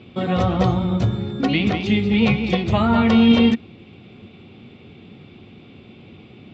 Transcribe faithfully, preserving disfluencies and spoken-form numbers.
मीठी मीठी वाणी